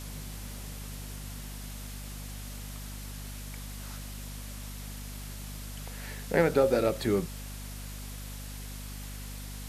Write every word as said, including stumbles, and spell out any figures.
I'm going to dub that up to a